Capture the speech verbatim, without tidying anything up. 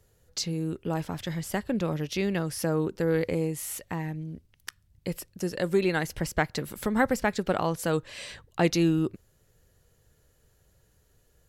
to life after her second daughter, Juno. So there is um it's there's a really nice perspective from her perspective, but also I do